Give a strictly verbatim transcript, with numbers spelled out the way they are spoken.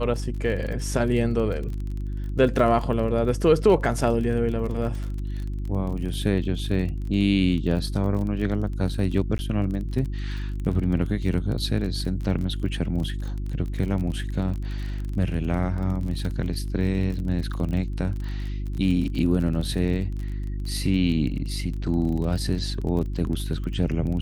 ahora sí que saliendo del, del trabajo, la verdad. Estuvo, estuvo cansado el día de hoy, la verdad. Wow, yo sé, yo sé. Y ya hasta ahora uno llega a la casa y yo personalmente lo primero que quiero hacer es sentarme a escuchar música. Creo que la música me relaja, me saca el estrés, me desconecta. Y, y bueno, no sé si, si tú haces o te gusta escuchar la música.